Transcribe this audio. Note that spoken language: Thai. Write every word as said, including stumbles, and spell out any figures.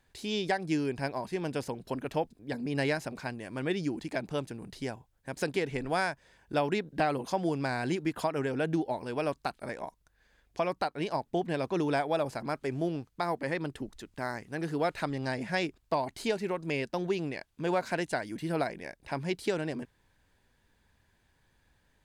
ที่ยั่งยืนทางออกที่มันจะส่งผลกระทบอย่างมีนัยสำคัญเนี่ยมันไม่ได้อยู่ที่การเพิ่มจำนวนเที่ยวครับสังเกตเห็นว่าเรารีบดาวน์โหลดข้อมูลมารีบวิเคราะห์เร็วๆแล้วดูออกเลยว่าเราตัดอะไรออกพอเราตัดอันนี้ออกปุ๊บเนี่ยเราก็รู้แล้วว่าเราสามารถไปมุ่งเป้าไปให้มันถูกจุดได้นั่นก็คือว่าทำยังไงให้ต่อเที่ยวที่รถเมล์ต้องวิ่งเนี่ยไม่ว่าค่าใช้จ่ายอยู่ที่เท่าไหร่เนี่ยทำให้เที่ยวนั้นเนี่ยมัน